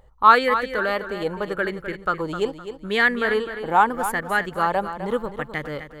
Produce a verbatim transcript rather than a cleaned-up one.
ஆயிரத்தி தொள்ளாயிரத்தி எண்பதுகளின் பிற்பகுதியில் மியான்மரில் இராணுவ சர்வாதிகாரம் நிறுவப்பட்டது.